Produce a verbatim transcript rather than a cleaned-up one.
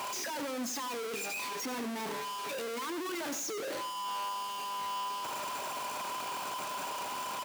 comenzamos a formar el ángulo sur.